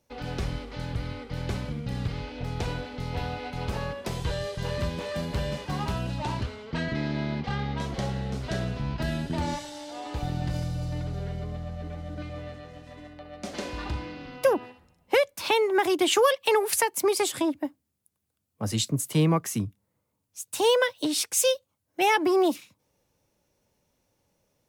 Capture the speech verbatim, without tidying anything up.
In der Schule einen Aufsatz schreiben. Was war denn das Thema? Das Thema war, wer bin ich?